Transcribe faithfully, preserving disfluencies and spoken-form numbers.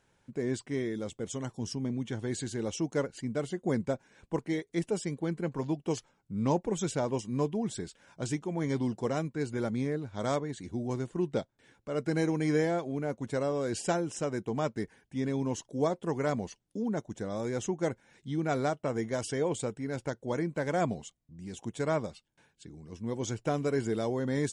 Es que las personas consumen muchas veces el azúcar sin darse cuenta porque ésta se encuentra en productos no procesados, no dulces, así como en edulcorantes de la miel, jarabes y jugos de fruta. Para tener una idea, una cucharada de salsa de tomate tiene unos cuatro gramos, una cucharada de azúcar, y una lata de gaseosa tiene hasta cuarenta gramos, diez cucharadas. Según los nuevos estándares de la O M S,